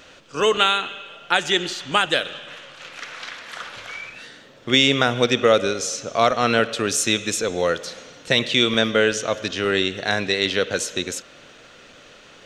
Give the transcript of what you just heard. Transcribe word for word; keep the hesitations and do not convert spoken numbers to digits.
Rona Azim's mother. We Mahmoudi brothers are honored to receive this award. Thank you, members of the jury and the Asia Pacific